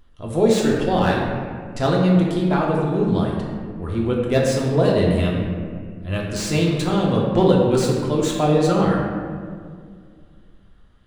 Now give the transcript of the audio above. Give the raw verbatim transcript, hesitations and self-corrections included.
A voice replied, telling him to keep out of the moonlight, or he would get some lead in him, and at the same time a bullet whistled close by his arm.